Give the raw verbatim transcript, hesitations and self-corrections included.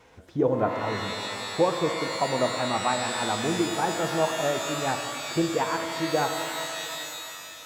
vierhunderttausend Vorschuss bekommen und auf einmal war er in aller Munde. Ich weiß das noch, äh, ich bin ja Kind der achtziger.